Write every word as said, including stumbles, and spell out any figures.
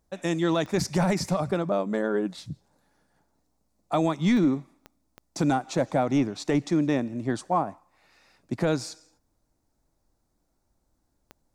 and you're like, this guy's talking about marriage. I want you to not check out either. Stay tuned in, and here's why. Because